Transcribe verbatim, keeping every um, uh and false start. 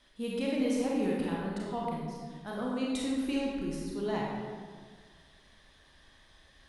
He had given his heavier cannon to Hawkins, and only two field pieces were left.